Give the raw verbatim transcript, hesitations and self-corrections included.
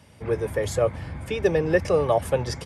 with the fish. So feed them in little and often, just